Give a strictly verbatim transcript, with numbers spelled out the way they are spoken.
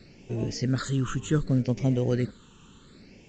Euh, c'est Marseille au futur qu'on est en train de redécouvrir.